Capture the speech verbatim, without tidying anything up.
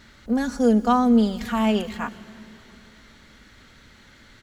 เมื่อคืนก็มีไข้ค่ะ